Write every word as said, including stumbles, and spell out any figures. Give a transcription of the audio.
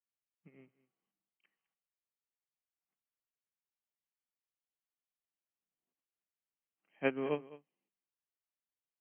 مم. حلو أوي.